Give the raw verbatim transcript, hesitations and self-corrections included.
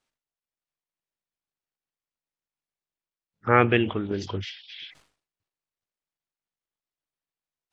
हाँ बिल्कुल बिल्कुल।